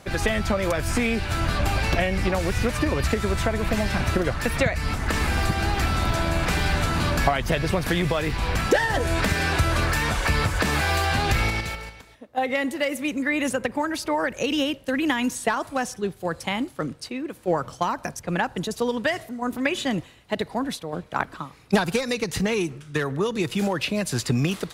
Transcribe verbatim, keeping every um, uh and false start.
The San Antonio F C, and you know, let's, let's do it. Let's kick it. Let's try to go for one more time. Here we go. Let's do it. All right, Ted, this one's for you, buddy. Ted! Again, today's meet and greet is at the corner store at eighty-eight thirty-nine Southwest Loop four ten from two to four o'clock. That's coming up in just a little bit. For more information, head to corner store dot com. Now, if you can't make it tonight, there will be a few more chances to meet the